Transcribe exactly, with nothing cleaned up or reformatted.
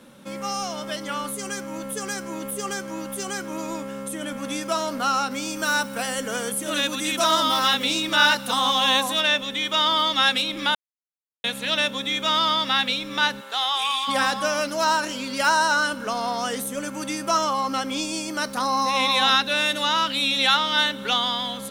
Bon baignant sur le bout, sur le bout, sur le bout, sur le bout, sur le bout du banc, mamie m'appelle, sur le bout du banc, mamie m'attend, sur le bout du banc, mamie m'attend, sur le bout du banc, mamie m'attend. Il y a deux noirs, il y a un blanc, et sur le bout du banc, mamie m'attend. Il y a deux noirs, il y a un blanc.